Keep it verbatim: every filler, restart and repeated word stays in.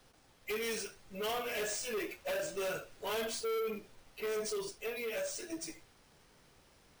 It is non-acidic, as the limestone cancels any acidity.